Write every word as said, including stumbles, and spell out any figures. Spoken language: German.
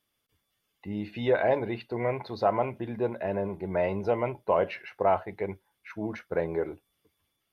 Die vier Einrichtungen zusammen bilden einen gemeinsamen deutschsprachigen Schulsprengel.